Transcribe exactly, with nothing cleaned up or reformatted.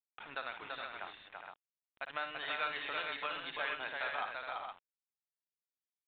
판단하고 있습니다. 하지만 일각에서는 이번 기사를 받다가